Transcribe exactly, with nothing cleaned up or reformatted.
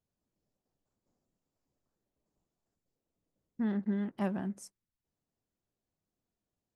Hı hı, evet.